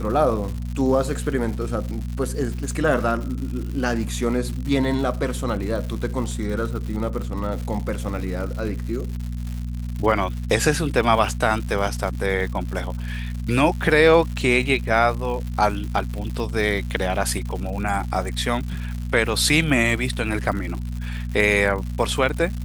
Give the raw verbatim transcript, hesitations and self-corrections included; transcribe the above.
otro lado. Tú has experimentado, o sea, pues es, es que la verdad, la adicción es bien en la personalidad. ¿Tú te consideras a ti una persona con personalidad adictiva? Bueno, ese es un tema bastante, bastante complejo. No creo que he llegado al, al punto de crear así como una adicción, pero sí me he visto en el camino. Eh, por suerte,